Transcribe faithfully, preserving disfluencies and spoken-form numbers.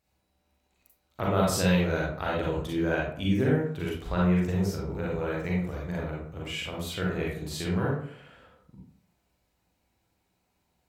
I'm not saying that I don't do that either. There's plenty of things that when I think like, man, I'm, I'm, I'm certainly a consumer.